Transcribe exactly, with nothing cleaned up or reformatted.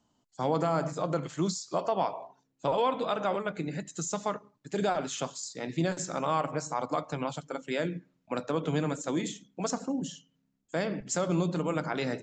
فهو ده دي تقدر بفلوس؟ لا طبعا. فهو برضه ارجع اقول لك ان حته السفر بترجع للشخص. يعني في ناس، انا اعرف ناس اتعرض لها اكتر من عشرة آلاف ريال مرتباتهم هنا ما تساويش وما سافروش، فاهم؟ بسبب النقطه اللي بقول لك عليها دي.